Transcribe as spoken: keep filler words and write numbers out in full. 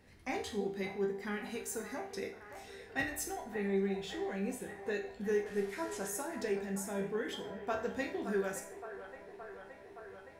and to all people with a current HECS or HELP debt. And it's not very reassuring, is it, that the, the cuts are so deep and so brutal, but the people who are